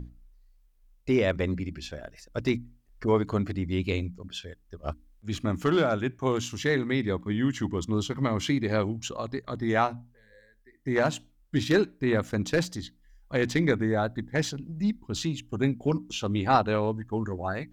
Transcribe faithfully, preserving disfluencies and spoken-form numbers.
Det er vanvittigt besværligt, og det gjorde vi kun, fordi vi ikke anede, hvor besværligt det var. Hvis man følger lidt på sociale medier og på YouTube og sådan noget, så kan man jo se det her hus, og det, og det, er, det er specielt, det er fantastisk. Og jeg tænker, det, er, det passer lige præcis på den grund, som I har deroppe i Coldwater, ikke?